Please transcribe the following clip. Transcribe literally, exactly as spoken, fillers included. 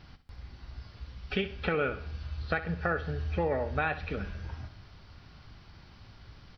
Kikkalu, second person plural masculine.